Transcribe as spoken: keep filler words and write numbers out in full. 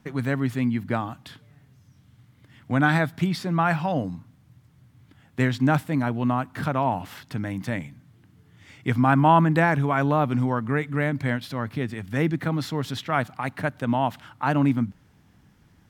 it with everything you've got. When I have peace in my home, there's nothing I will not cut off to maintain. If my mom and dad, who I love and who are great grandparents to our kids, if they become a source of strife, I cut them off. I don't even